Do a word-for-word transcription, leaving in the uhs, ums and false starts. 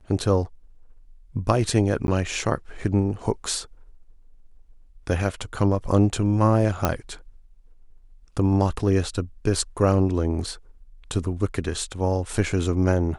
until, biting at my sharp hidden hooks, they have to come up unto my height, the motliest abyss groundlings to the wickedest of all fishers of men.